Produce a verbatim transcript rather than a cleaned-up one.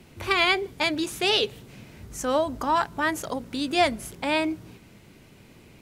repent and be saved. So God wants obedience, and